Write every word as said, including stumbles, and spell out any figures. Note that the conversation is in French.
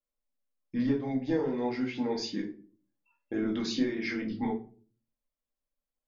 Il y a donc bien un enjeu financier, et le dossier est juridiquement